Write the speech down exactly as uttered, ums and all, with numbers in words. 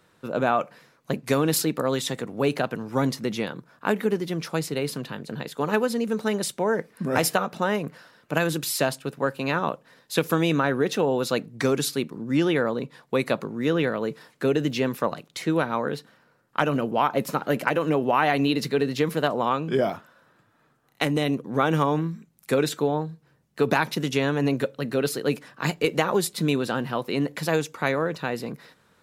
about like going to sleep early so I could wake up and run to the gym. I would go to the gym twice a day sometimes in high school, and I wasn't even playing a sport. Right. I stopped playing, but I was obsessed with working out. So for me, my ritual was like go to sleep really early, wake up really early, go to the gym for like two hours. I don't know why. It's not like I don't know why I needed to go to the gym for that long. Yeah. And then run home, go to school, go back to the gym, and then go, like go to sleep. Like I, it, that was to me was unhealthy, and because I was prioritizing.